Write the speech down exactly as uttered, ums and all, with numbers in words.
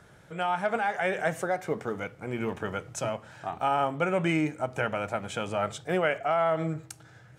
No, I haven't. I, I forgot to approve it. I need to approve it. So, oh. um, but it'll be up there by the time the show's on. Anyway, um,